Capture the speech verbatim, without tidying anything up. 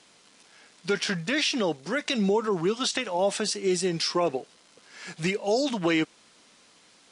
The traditional brick and mortar real estate office is in trouble. The old way of